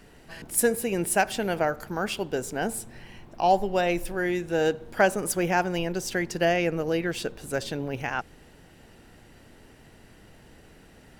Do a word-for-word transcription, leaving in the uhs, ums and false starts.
Since the inception of our commercial business, all the way through the presence we have in the industry today and the leadership position we have.